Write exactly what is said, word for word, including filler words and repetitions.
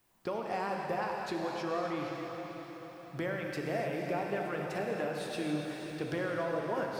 Don't add that to what you're already bearing today. God never intended us to, to bear it all at once.